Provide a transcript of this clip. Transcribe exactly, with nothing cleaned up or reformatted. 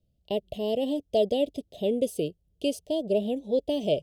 अठारह तदर्थ खण्ड से किसका ग्रहण होता है?